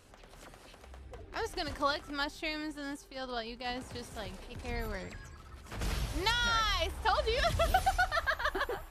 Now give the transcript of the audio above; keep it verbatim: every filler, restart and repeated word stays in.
I was gonna collect mushrooms in this field while you guys just like take care of work. Nice! Told you!